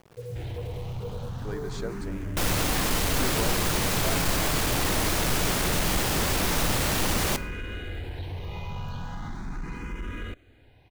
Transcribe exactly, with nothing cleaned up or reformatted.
The show team.